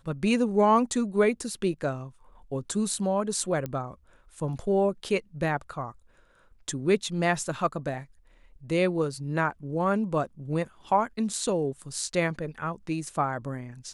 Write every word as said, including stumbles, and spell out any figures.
but be the wrong too great to speak of, or too small to sweat about, from poor Kit Babcock to rich Master Huckaback, there was not one but went heart and soul for stamping out these firebrands.